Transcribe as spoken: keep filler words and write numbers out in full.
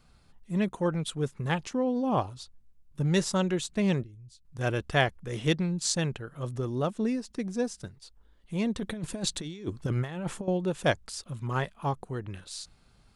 in accordance with natural laws, the misunderstandings that attack the hidden center of the loveliest existence, and to confess to you the manifold effects of my awkwardness.